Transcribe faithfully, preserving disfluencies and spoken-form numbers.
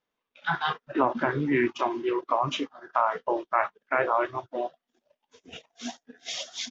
落緊雨仲要趕住去大埔大湖街打乒乓波